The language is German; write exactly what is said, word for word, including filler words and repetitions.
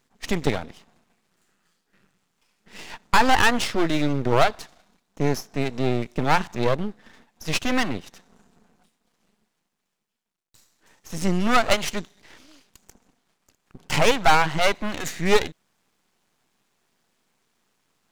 Stimmte gar nicht. Alle Anschuldigungen dort, die, die, die gemacht werden, sie stimmen nicht. Sie sind nur ein Stück Teilwahrheiten für